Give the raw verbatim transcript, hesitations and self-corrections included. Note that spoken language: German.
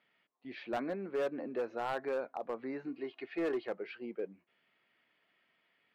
Die Schlangen werden in der Sage aber wesentlich gefährlicher beschrieben.